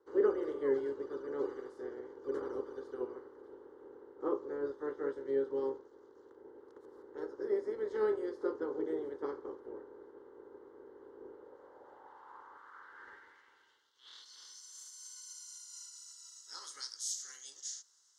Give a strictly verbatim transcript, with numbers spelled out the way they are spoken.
We don't need to hear you because we know what you're going to say. We know how to open this door. Oh, there's a first person view as well. And it's even showing you stuff that we didn't even talk about before. That was rather strange.